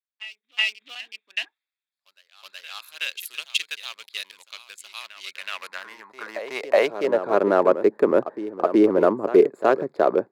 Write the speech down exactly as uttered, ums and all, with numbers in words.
ආහාර සුරක්ෂිතතාව කියන්නේ මොකක්ද සහ අපි ඒ ගැන අවධානය යොමු කළ යුත්තේ ඇයි කියන කාරණාවත් එක්කම අපි එහෙමනම් අපේ සාකච්ඡාව